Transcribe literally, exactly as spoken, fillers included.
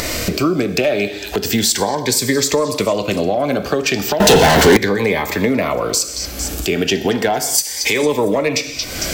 Through midday, with a few strong to severe storms developing along and approaching frontal boundary during the afternoon hours. Damaging wind gusts, hail over one inch...